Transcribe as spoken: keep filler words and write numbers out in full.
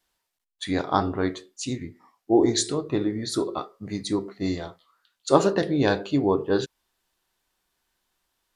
to your Android T V or install television video player. So after typing your keyword, just